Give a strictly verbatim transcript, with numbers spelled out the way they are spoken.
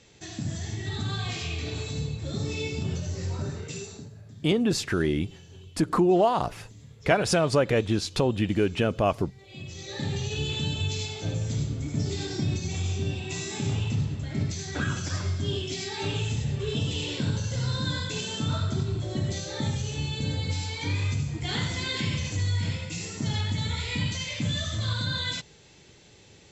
industry to cool off. Kind of sounds like I just told you to go jump off a...